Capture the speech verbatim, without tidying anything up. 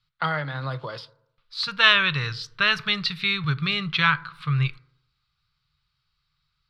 Alright, man, likewise. So there it is. There's my interview with me and Jack from the